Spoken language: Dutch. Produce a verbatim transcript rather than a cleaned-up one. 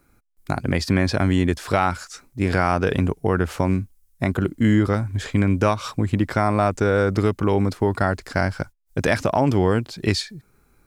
Nou, de meeste mensen aan wie je dit vraagt, die raden in de orde van enkele uren, misschien een dag, moet je die kraan laten druppelen om het voor elkaar te krijgen. Het echte antwoord is